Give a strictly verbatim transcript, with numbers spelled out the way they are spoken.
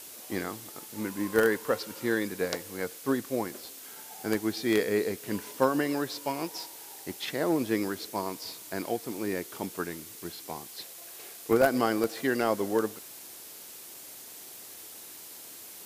You know, I'm going to be very Presbyterian today. We have three points. I think we see a, a confirming response, a challenging response, and ultimately a comforting response. With that in mind, let's hear now the word of God.